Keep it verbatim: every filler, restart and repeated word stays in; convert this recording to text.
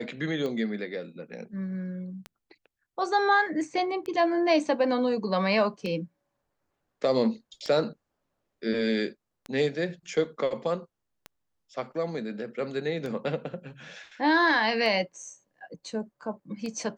Belki bir milyon gemiyle geldiler yani. Hmm. O zaman senin planın neyse ben onu uygulamaya okeyim. Tamam. Sen e, neydi? Çök, kapan, saklan mıydı? Depremde neydi o? Ha evet. Çok kap- hiç